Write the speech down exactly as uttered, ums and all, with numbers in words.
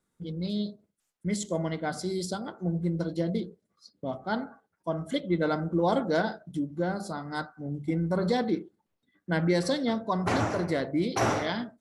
ini miskomunikasi sangat mungkin terjadi. Bahkan konflik di dalam keluarga juga sangat mungkin terjadi. Nah, biasanya konflik terjadi ya